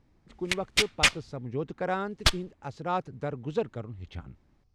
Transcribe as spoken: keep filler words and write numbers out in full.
کُنہِ وقتہٕ پتہٕ سمجھوتہٕ کران تہٕ تہنٛدۍ اثرات درگُزر کرُن ہیٚچھان۔